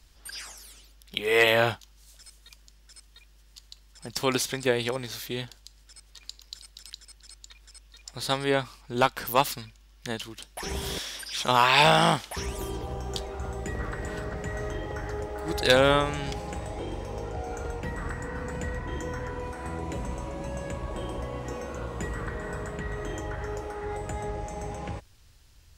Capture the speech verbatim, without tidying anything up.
Yeah. Ein tolles bringt ja eigentlich auch nicht so viel. Was haben wir? Lackwaffen. Ne, tut. Ah. Gut, ähm...